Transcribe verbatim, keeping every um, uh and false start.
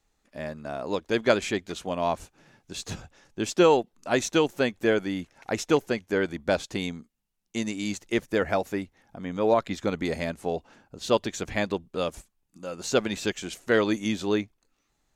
And, uh, look, they've got to shake this one off. They're, st- they're still – I still think they're the – I still think they're the best team in the East if they're healthy. I mean, Milwaukee's going to be a handful. The Celtics have handled uh, the seventy-sixers fairly easily.